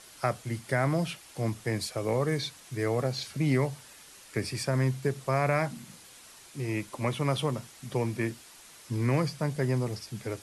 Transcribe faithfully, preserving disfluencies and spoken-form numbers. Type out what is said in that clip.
aplicamos compensadores de horas frío precisamente para, eh, como es una zona donde no están cayendo las temperaturas,